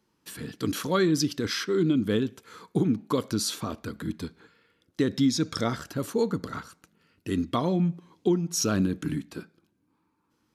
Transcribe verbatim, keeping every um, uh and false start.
fällt und freue sich der schönen Welt um Gottes Vatergüte, der diese Pracht hervorgebracht, den Baum und seine Blüte.